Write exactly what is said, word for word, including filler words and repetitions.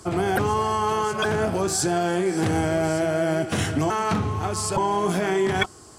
من حسین نو حسین